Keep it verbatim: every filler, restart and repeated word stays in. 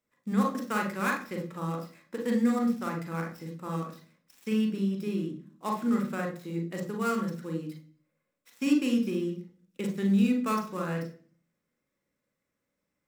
Not the psychoactive part, but the non-psychoactive part, C B D, often referred to as the wellness weed. C B D is the new buzzword